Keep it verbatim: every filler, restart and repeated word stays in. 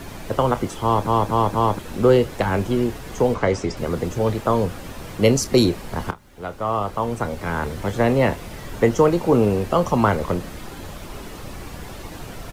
ก็ต้องรับผิดชอบพ่อพ่อพ่อด้วยการที่ช่วงไครซิสเนี่ยมันเป็นช่วงที่ต้องเน้นสปีดนะครับแล้วก็ต้องสั่งการเพราะฉะนั้นเนี่ยเป็นช่วงที่คุณต้องคอมมานด์กับคน